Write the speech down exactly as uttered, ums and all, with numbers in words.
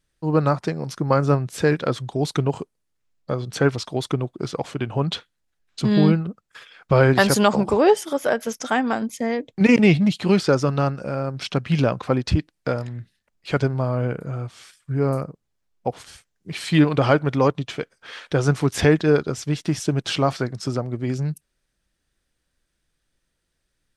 darüber nachdenken, uns gemeinsam ein Zelt, also groß genug, also ein Zelt, was groß genug ist, auch für den Hund zu Hm. holen. Weil ich Meinst du habe noch ein auch, größeres als das Dreimann-Zelt? nee, nee, nicht größer, sondern ähm, stabiler und Qualität. Ähm, ich hatte mal äh, früher auch f- mich viel unterhalten mit Leuten, die, tw- da sind wohl Zelte das Wichtigste mit Schlafsäcken zusammen gewesen.